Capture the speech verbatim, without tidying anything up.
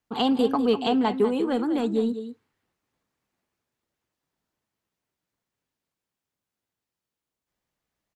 Em thì công việc em là chủ yếu về vấn đề gì?